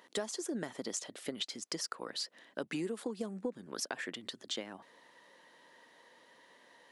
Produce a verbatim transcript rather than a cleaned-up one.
Just as the Methodist had finished his discourse, a beautiful young woman was ushered into the jail.